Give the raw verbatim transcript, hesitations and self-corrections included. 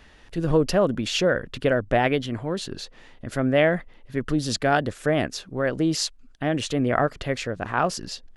To the hotel, to be sure, to get our baggage and horses, and from there, if it pleases God, to France, where at least I understand the architecture of the houses.